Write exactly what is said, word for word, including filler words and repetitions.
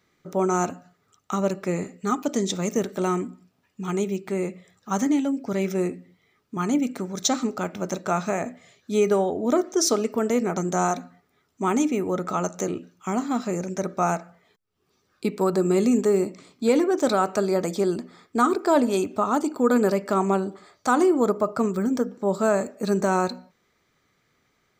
போனார். அவருக்கு நாற்பத்தஞ்சு வயது இருக்கலாம். மனைவிக்கு அதனிலும் குறைவு. மனைவிக்கு உற்சாகம் காட்டுவதற்காக ஏதோ உரத்து சொல்லிக்கொண்டே நடந்தார். மனைவி ஒரு காலத்தில் அழகாக இருந்திருப்பார். இப்போது மெலிந்து எழுபது ராத்தல் எடையில் நாற்காலியை பாதி கூட நிறைக்காமல் தலை ஒரு பக்கம் விழுந்தது போக இருந்தார்.